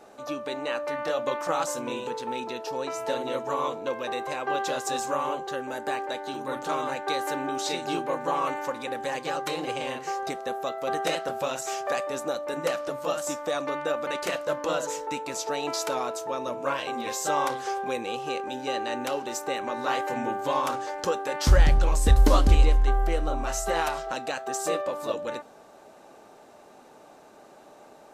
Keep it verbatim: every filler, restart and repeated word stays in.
You've been after double crossing me, but you made your choice, done you wrong. No way to tell what just is wrong. Turn my back like you were gone. I get some new shit you were on. For to get a bag out in the hand. Tip the fuck for the death of us. Fact there's nothing left of us. He found the love but I kept the buzz. Thinking strange thoughts while I'm writing your song. When it hit me and I noticed that my life will move on. Put the track on, said fuck it if they feelin' my style. I got the simple flow with it.